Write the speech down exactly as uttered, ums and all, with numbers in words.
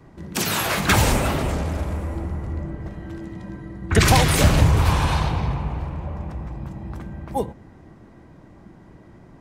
Repulsor! Oh.